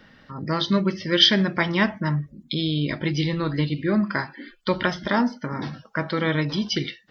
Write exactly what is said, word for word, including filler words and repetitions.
должно быть совершенно понятным и определено для ребенка то пространство, которое родитель